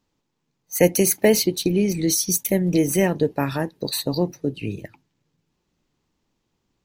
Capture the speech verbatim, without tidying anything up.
Cette espèce utilise le système des aires de parade pour se reproduire.